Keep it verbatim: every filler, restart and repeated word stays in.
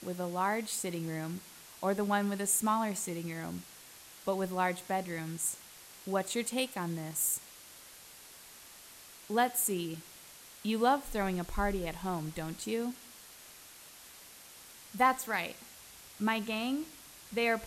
with a large sitting room or the one with a smaller sitting room, but with large bedrooms? What's your take on this? Let's see. You love throwing a party at home, don't you? That's right. My gang, they are